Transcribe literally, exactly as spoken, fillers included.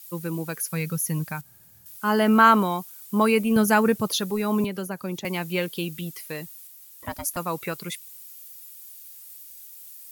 wymówek swojego synka. Ale mamo, moje dinozaury potrzebują mnie do zakończenia wielkiej bitwy, protestował Piotruś.